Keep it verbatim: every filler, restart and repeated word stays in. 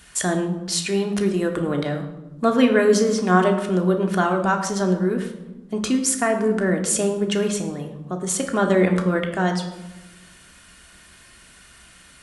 Sun streamed through the open window. Lovely roses nodded from the wooden flower boxes on the roof, and two sky-blue birds sang rejoicingly while the sick mother implored God's